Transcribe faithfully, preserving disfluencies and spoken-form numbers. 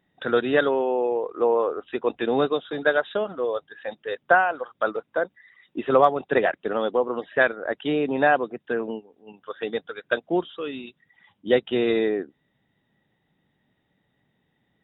Contraloría lo, lo, se continúe con su indagación, los antecedentes están, los respaldos están, y se lo vamos a entregar, pero no me puedo pronunciar aquí ni nada, porque esto es un, un procedimiento que está en curso y, y hay que